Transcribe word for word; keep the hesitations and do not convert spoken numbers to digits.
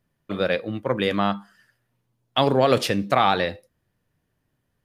risolvere un problema ha un ruolo centrale